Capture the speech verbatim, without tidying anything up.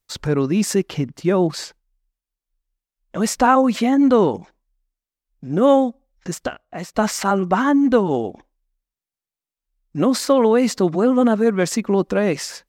pero dice que Dios no está oyendo, no está, está salvando. No solo esto, vuelvan a ver versículo tres.